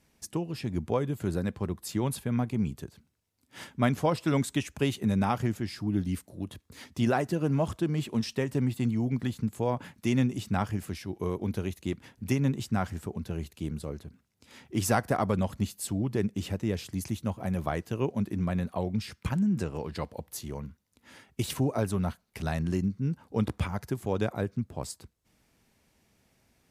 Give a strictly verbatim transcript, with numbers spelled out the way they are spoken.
historische Gebäude für seine Produktionsfirma gemietet. Mein Vorstellungsgespräch in der Nachhilfeschule lief gut. Die Leiterin mochte mich und stellte mich den Jugendlichen vor, denen ich Nachhilfeunterricht geben, denen ich Nachhilfeunterricht geben sollte. Ich sagte aber noch nicht zu, denn ich hatte ja schließlich noch eine weitere und in meinen Augen spannendere Joboption. Ich fuhr also nach Kleinlinden und parkte vor der Alten Post.